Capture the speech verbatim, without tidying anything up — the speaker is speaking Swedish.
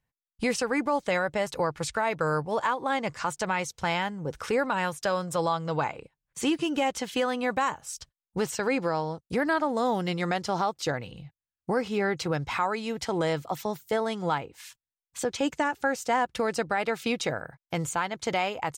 Your Cerebral therapist or prescriber will outline a customized plan with clear milestones along the way, so you can get to feeling your best. With Cerebral, you're not alone in your mental health journey. We're here to empower you to live a fulfilling life. So take that first step towards a brighter future and sign up today at